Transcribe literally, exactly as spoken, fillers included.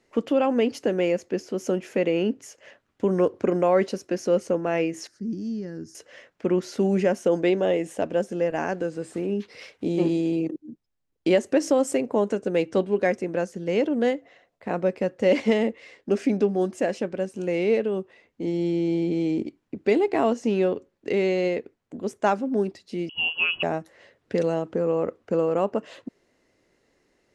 Culturalmente também as pessoas são diferentes. Para o no para o norte as pessoas são mais frias, para o sul já são bem mais abrasileiradas, assim, Sim. e e as pessoas você encontra também, todo lugar tem brasileiro, né, acaba que até no fim do mundo você acha brasileiro, e e bem legal, assim, eu, eh, gostava muito de viajar pela pela Eu pela Europa.